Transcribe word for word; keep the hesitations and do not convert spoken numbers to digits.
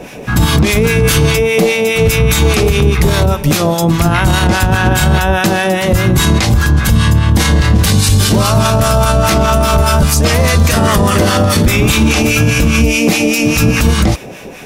Make up your mind. What's it gonna be?